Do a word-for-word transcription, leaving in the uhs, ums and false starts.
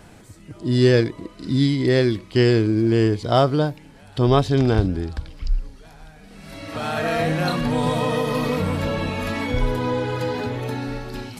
Y el, y el que les habla, Tomás Hernández. Para el amor.